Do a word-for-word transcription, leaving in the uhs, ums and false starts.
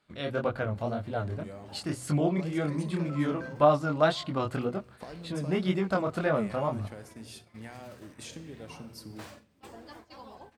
Evde bakarım falan filan dedim. İşte small mu giyiyorum, medium mu giyiyorum, bazıları large gibi hatırladım. Şimdi ne giydiğimi tam hatırlayamadım, tamam mı?